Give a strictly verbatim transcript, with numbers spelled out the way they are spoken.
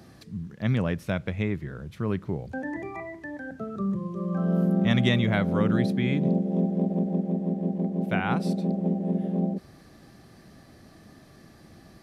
emulates that behavior. It's really cool. And again, you have rotary speed, fast,